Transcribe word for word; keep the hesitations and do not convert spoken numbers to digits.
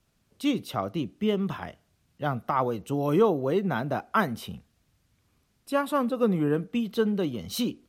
技巧地编排，让大卫左右为难的案情，加上这个女人逼真的演戏，